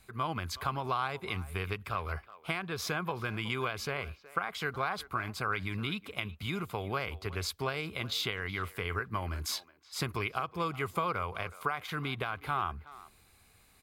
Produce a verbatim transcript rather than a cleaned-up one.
Moments come alive in vivid color. Hand-assembled in the U S A, Fracture glass prints are a unique and beautiful way to display and share your favorite moments. Simply upload your photo at fracture me dot com.